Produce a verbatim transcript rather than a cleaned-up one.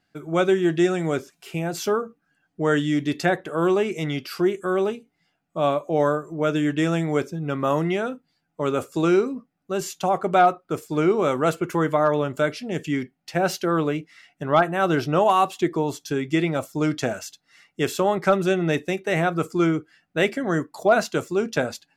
Whether you're dealing with cancer, where you detect early and you treat early, uh, or whether you're dealing with pneumonia or the flu. Let's talk about the flu, a respiratory viral infection. If you test early, and right now there's no obstacles to getting a flu test. If someone comes in and they think they have the flu, they can request a flu test.